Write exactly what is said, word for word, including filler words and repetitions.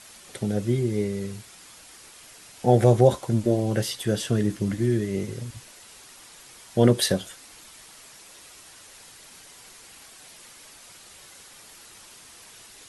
à ton avis, et on va voir comment la situation elle évolue et on observe.